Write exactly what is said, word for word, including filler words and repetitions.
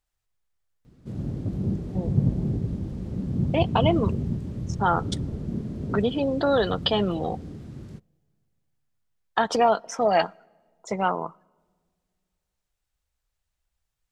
うん。え、あれもさ、グリフィンドールの剣も、あ、違う、そうや。違うわ。